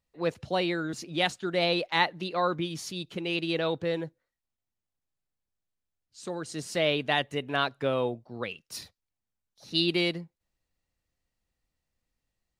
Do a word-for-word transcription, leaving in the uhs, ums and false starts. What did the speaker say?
with players yesterday at the R B C Canadian Open. Sources say that did not go great. Heated.